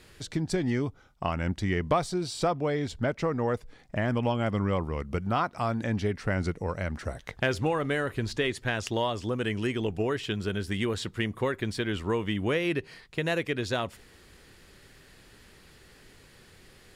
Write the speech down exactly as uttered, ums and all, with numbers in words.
Continue on M T A buses, subways, Metro North, and the Long Island Railroad, but not on N J Transit or Amtrak. As more American states pass laws limiting legal abortions and as the U S Supreme Court considers Roe v. Wade, Connecticut is out